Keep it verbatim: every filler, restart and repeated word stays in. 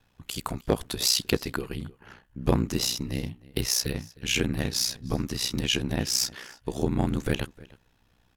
qui comporte six catégories: bande dessinée, essai, jeunesse, bande dessinée jeunesse, roman nouvelle